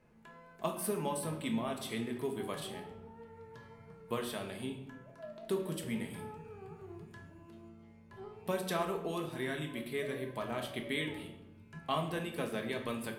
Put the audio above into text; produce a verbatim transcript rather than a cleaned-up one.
अक्सर मौसम की मार झेलने को विवश हैं। वर्षा नहीं तो कुछ भी नहीं, पर चारों ओर हरियाली बिखेर रहे पलाश के पेड़ भी आमदनी का जरिया बन सकते